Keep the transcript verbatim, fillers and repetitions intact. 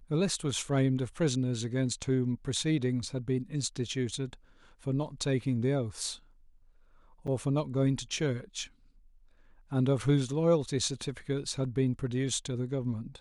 A list was framed of prisoners against whom proceedings had been instituted for not taking the oaths, or for not going to church, and of whose loyalty certificates had been produced to the government.